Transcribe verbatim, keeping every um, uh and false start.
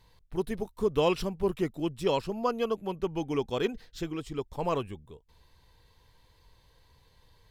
প্রতিপক্ষ দল সম্পর্কে কোচ যে অসম্মানজনক মন্তব্যগুলো করেন সেগুলো ছিল ক্ষমার অযোগ্য।